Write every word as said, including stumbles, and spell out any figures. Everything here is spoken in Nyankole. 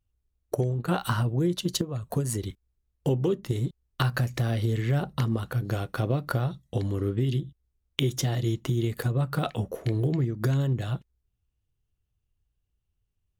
Kwonka ahabw'ekyo eki baakozire, Obote akataahirira amaka ga Kabaka omu Rubiri, ekyareetiire Kabaka okuhunga omu Uganda